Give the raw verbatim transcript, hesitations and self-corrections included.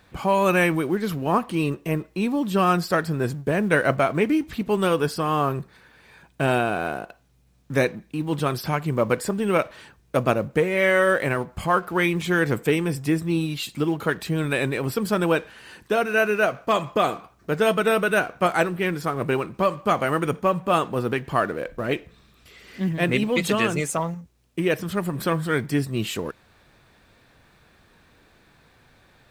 Paul and I, we're just walking, and Evil John starts in this bender about, maybe people know the song uh, that Evil John's talking about, but something about about a bear and a park ranger. It's a famous Disney little cartoon, and it was some song that went da da da da da bump bump ba da ba da ba da. But I don't get into the song, but it went bump bump. I remember the bump bump was a big part of it, right? Mm-hmm. And maybe Evil it's John, a Disney song. Yeah, it's some sort of from some sort of Disney short.